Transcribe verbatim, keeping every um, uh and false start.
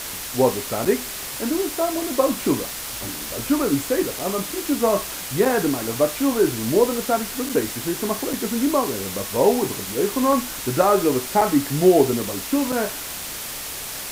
was a tzaddik, and there was someone about tshuva. And about tshuva we say that Rambam teaches us, yeah, the mind of about tshuva is more than a tzaddik, but basically it's a machlokes in Gemara. But Bo, the Tzaddik more than about tshuva,